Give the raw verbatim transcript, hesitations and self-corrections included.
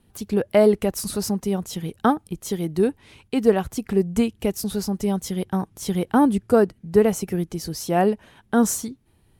l'article L quatre cent soixante et un tiret un et tiret deux et de l'article D quatre cent soixante et un tiret un tiret un du Code de la sécurité sociale, ainsi